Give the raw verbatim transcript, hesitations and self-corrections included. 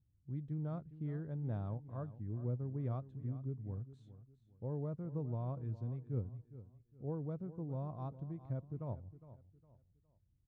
We do not here and now argue whether we ought to do good works, or whether the law is any good, or whether the law ought to be kept at all.